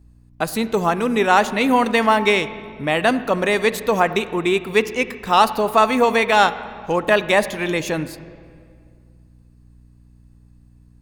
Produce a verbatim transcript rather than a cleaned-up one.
ਅਸੀਂ ਤੁਹਾਨੂੰ ਨਿਰਾਸ਼ ਨਹੀਂ ਹੋਣ ਦੇਵਾਂਗੇ, ਮੈਡਮ। ਕਮਰੇ ਵਿੱਚ ਤੁਹਾਡੀ ਉਡੀਕ ਵਿੱਚ ਇੱਕ ਖਾਸ ਤੋਹਫ਼ਾ ਵੀ ਹੋਵੇਗਾ। Hotel guest relations.